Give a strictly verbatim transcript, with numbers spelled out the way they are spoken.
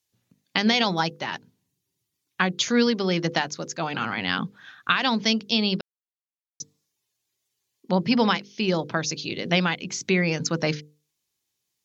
And they don't like that. I truly believe that that's what's going on right now. I don't think anybody, well, people might feel persecuted. They might experience what they feel.